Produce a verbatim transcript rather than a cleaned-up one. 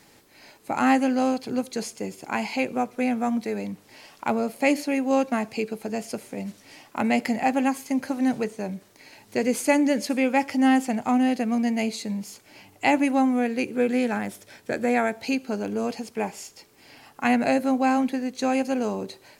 For I, the Lord, love justice. I hate robbery and wrongdoing. I will faithfully reward my people for their suffering and make an everlasting covenant with them. Their descendants will be recognized and honored among the nations. Everyone will realize that they are a people the Lord has blessed. I am overwhelmed with the joy of the Lord.